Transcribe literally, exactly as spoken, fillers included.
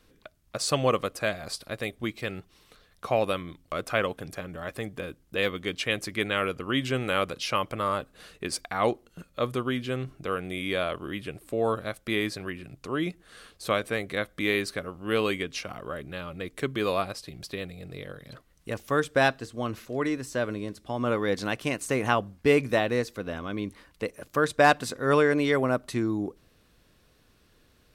a somewhat of a test, I think we can call them a title contender. I think that they have a good chance of getting out of the region now that Championat is out of the region. They're in the uh, Region four, F B A's in Region three. So I think F B A's got a really good shot right now, and they could be the last team standing in the area. Yeah, First Baptist won forty to seven against Palmetto Ridge, and I can't state how big that is for them. I mean, the First Baptist earlier in the year went up to